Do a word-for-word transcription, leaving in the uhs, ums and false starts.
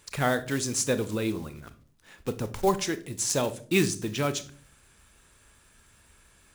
characters instead of labeling them. But the portrait itself is the judgment.